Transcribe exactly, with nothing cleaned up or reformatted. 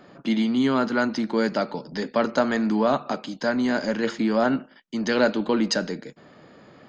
Pirinio Atlantikoetako departamendua Akitania erregioan integratuko litzateke.